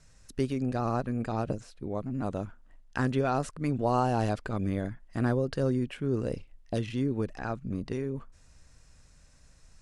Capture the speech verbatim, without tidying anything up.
speaking God and Goddess to one another. And you ask me why I have come here, and I will tell you truly, as you would have me do.